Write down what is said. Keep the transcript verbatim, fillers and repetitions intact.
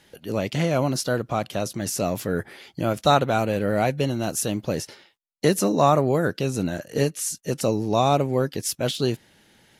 like, hey, I want to start a podcast myself, or, you know, I've thought about it, or I've been in that same place. It's a lot of work, isn't it? It's, it's a lot of work, especially if